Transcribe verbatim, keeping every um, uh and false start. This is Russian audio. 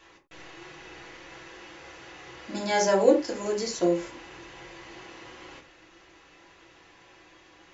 Меня зовут Владисов.